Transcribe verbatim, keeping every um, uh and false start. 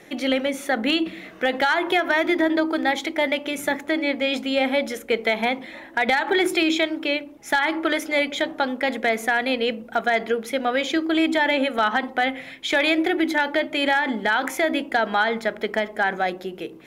जिले में सभी प्रकार के अवैध धंधों को नष्ट करने के सख्त निर्देश दिए हैं, जिसके तहत अडार पुलिस स्टेशन के सहायक पुलिस निरीक्षक पंकज बैसाने ने अवैध रूप से मवेशियों को ले जा रहे वाहन पर षड्यंत्र बिछाकर तेरह लाख से अधिक का माल जब्त कर कार्रवाई की गई।